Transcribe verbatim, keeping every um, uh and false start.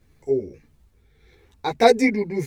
o. Atadi ɖuɖu